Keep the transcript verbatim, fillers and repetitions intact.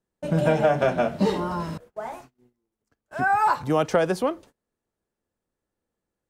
Wow. What? Do you want to try this one?